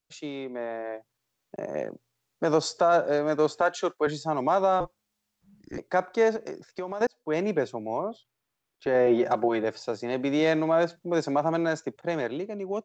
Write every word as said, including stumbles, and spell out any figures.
με, ε, με, το στα, ε, με το stature που έχει σαν ομάδα. Κάποιες δύο ομάδες που δεν είπες όμως και απογοητεύσας είναι επειδή είναι ομάδες που δεν σε μάθαμε να είναι στη Premier League, είναι η Watford